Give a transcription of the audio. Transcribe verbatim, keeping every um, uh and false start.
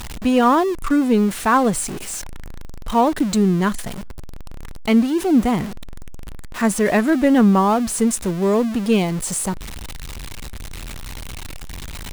Beyond proving fallacies, Paul could do nothing. And even then, has there ever been a mob since the world began susceptible?